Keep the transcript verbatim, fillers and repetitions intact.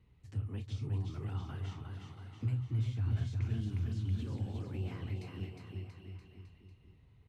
The ritual mirage. Make Nishala dream your reality.